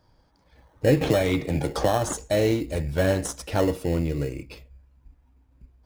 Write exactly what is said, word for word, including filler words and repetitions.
They played in the Class A Advanced California League.